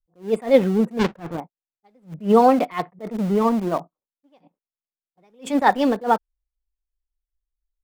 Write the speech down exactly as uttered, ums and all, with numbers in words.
ये सारे रूल्स में लिखा हुआ है, that is beyond act, that is beyond law, ठीक है। रेगुलेशंस आती है मतलब आप